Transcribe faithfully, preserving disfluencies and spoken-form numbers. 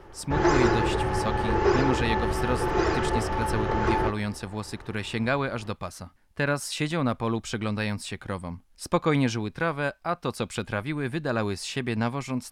Smuk był dość wysoki, mimo że jego wzrost optycznie skracały długie falujące włosy, które sięgały aż do pasa. Teraz siedział na polu, przyglądając się krowom. Spokojnie żyły trawę, a to, co przetrawiły, wydalały z siebie, nawożąc